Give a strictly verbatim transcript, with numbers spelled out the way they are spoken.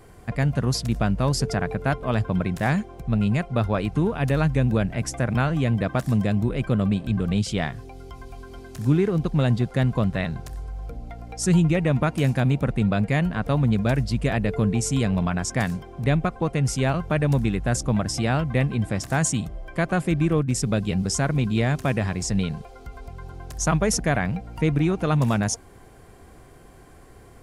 akan terus dipantau secara ketat oleh pemerintah, mengingat bahwa itu adalah gangguan eksternal yang dapat mengganggu ekonomi Indonesia. Gulir untuk melanjutkan konten. Sehingga dampak yang kami pertimbangkan atau menyebar jika ada kondisi yang memanaskan, dampak potensial pada mobilitas komersial dan investasi, kata Febrio di sebagian besar media pada hari Senin. Sampai sekarang, Febrio telah memanaskan